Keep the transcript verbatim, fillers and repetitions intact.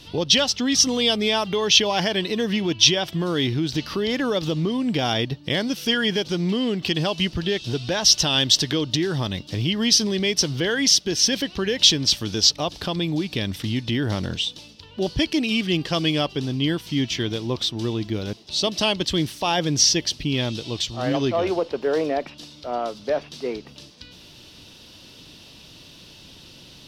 Well, just recently on the Outdoor Show, I had an interview with Jeff Murray, who's the creator of the Moon Guide and the theory that the moon can help you predict the best times to go deer hunting. And he recently made some very specific predictions for this upcoming weekend for you deer hunters. Well, pick an evening coming up in the near future that looks really good. Sometime between five and six p.m. that looks All right, really good. I'll tell good. you what the very next uh, best date